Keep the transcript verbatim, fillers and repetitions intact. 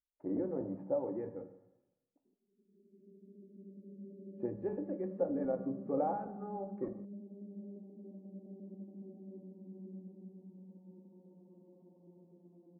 che io non gli stavo dietro. C'è gente che sta allena tutto l'anno, che